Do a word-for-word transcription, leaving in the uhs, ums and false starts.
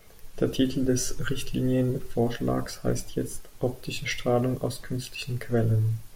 Der Titel des Richtlinienvorschlags heißt jetzt "Optische Strahlung aus künstlichen Quellen".